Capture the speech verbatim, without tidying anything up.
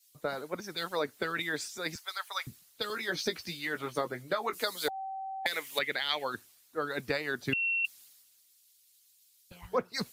that. What is he there for like thirty or he's been there for like thirty or sixty years or something. No one comes in of like an hour or a day or two. Yeah. What do you